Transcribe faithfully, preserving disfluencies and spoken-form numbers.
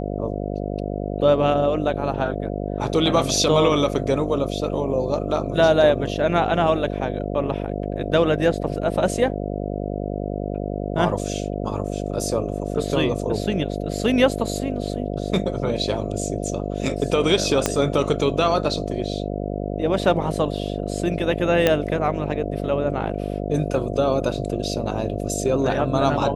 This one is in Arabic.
طيب هقول لك على حاجه. هتقول لي بقى انا في الشمال محتار. ولا في الجنوب ولا في الشرق ولا الغرب؟ لا ماليش لا لا يا دعوة. باشا، انا انا هقول لك حاجه، اقول لك حاجه. الدوله دي يا اسطى في في اسيا. ما ها. اعرفش ما اعرفش في اسيا ولا في افريقيا ولا في الصين اوروبا؟ الصين يا اسطى، الصين يا اسطى، الصين الصين الصين. ماشي يا عم، الصين صح. انت الصين، بتغش عيب يا اسطى، عليك. انت كنت بتضيع وقت عشان تغش. يا باشا ما حصلش، الصين كده كده هي اللي كانت عامله الحاجات دي في الاول، انا عارف. انت بتضيع وقت عشان تغش انا عارف، بس يلا لا يا يا عم ابني انا انا ما